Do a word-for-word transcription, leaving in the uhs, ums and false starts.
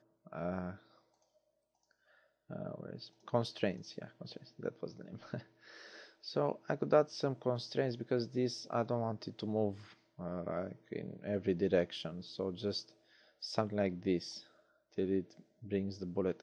uh, uh, where is constraints? Yeah, constraints. That was the name. So I could add some constraints because this I don't want it to move uh, like in every direction. So just something like this till it brings the bullet